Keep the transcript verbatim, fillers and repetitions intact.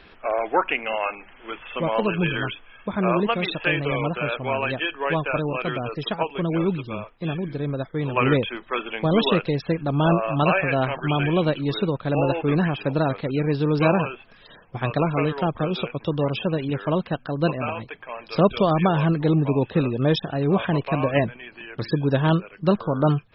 uh, working on with Somali leaders. waxaan wali ka shaqeynaa madaxda Soomaaliya waan qoray warqadaasi shacabkuna way ogyihiin inaan u diray madaxweyne Guuleed waan la sheekaystay dhammaan madaxda maamulada iyo sidoo kale madaxweynaha federaalka iyo ra'iisul wasaaraha waxaan kala hadlay qaabka ay u socoto doorashada iyo falalka qaldan ee dhacay sababtoo ah ma ahan galmudug oo kaliya meesha ay waxani ka dhaceen balse guud ahaan dalka oo dhan